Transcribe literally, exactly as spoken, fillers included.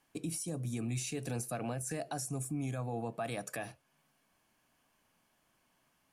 и всеобъемлющая трансформация основ мирового порядка.